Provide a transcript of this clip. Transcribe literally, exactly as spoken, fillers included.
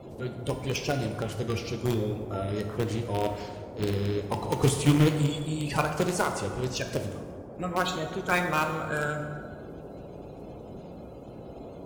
dopieszczeniem każdego szczegółu, jak chodzi o, o, o kostiumy i, i charakteryzację. Powiedzcie, jak to wygląda. No właśnie, tutaj mam